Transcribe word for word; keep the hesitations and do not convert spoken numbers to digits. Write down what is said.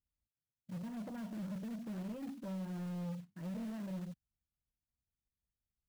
وطبعا طبعا عشان خاطر السوريين فعايزين نعمل